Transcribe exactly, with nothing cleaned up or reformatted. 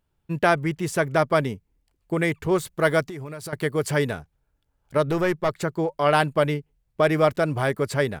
घन्टा बितिसक्दा पनि कुनै ठोस प्रगति हुन सकेको छैन र दुवै पक्षको अडान पनि परिवर्तन भएको छैन।